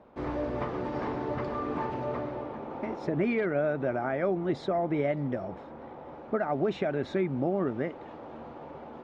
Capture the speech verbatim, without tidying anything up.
It's an era that I only saw the end of, but I wish I'd have seen more of it.